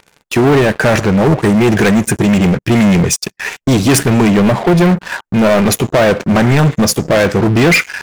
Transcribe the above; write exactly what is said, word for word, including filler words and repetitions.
теория, каждая наука имеет границы применимости. И если мы ее находим, наступает момент, наступает рубеж,